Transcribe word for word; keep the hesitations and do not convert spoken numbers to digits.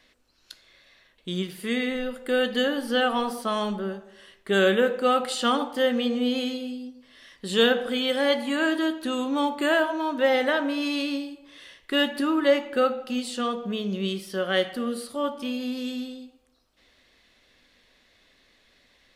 Ils furent que deux heures ensemble, que le coq chante minuit. Je prierai Dieu de tout mon cœur, mon bel ami, que tous les coqs qui chantent minuit seraient tous rôtis.